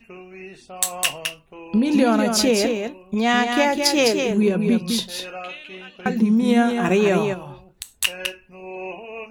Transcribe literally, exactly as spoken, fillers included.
Million achiel nyake achiel wi abich. Alimia ariyo.